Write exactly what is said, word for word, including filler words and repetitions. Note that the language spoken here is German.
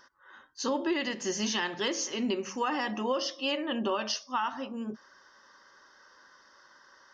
So bildete sich ein Riss in dem vorher durchgehenden deutschsprachigen